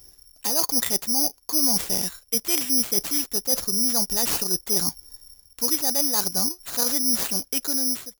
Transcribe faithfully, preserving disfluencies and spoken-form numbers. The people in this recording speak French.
Alors concrètement, comment faire et quelles initiatives peuvent être mises en place sur le terrain? Pour Isabelle Lardin, chargée de mission économie sociale